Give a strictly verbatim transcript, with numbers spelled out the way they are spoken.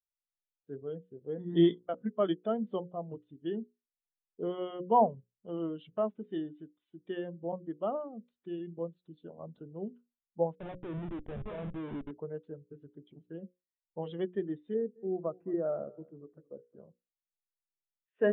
C'est vrai, c'est vrai. Mm. Et la plupart du temps, ils ne sont pas motivés. Euh, bon, euh, je pense que c'est- c'est- c'était un bon débat, c'était une bonne discussion entre nous. Bon, ça m'a permis de comprendre, de, de connaître un peu ce que tu fais. Bon, je vais te laisser pour vaquer à toutes les autres questions.